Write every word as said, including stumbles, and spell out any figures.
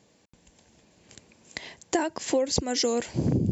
так форс мажор